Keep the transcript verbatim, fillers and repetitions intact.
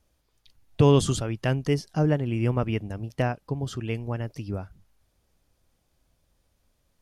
Todos sus habitantes hablan el idioma vietnamita como su lengua nativa.